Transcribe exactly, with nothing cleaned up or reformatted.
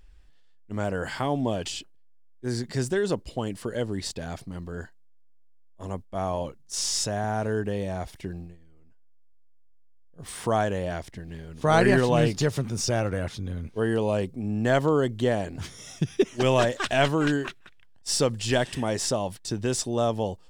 no matter how much, because there's a point for every staff member on about Saturday afternoon or Friday afternoon. Friday afternoon like, is different than Saturday afternoon. Where you're like, never again will I ever subject myself to this level